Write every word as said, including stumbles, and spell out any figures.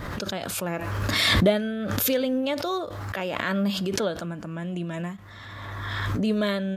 itu kayak flat. Dan feelingnya tuh kayak aneh gitu loh teman-teman, dimana dimana